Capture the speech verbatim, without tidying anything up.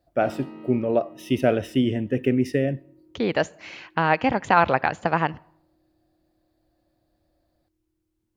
päässyt kunnolla sisälle siihen tekemiseen. Kiitos. Äh, kerroksä Arla kanssa vähän